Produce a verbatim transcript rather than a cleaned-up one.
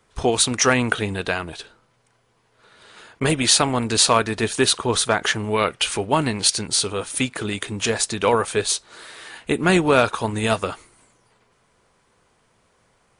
pour some drain cleaner down it. Maybe someone decided if this course of action worked for one instance of a fecally congested orifice, it may work on the other.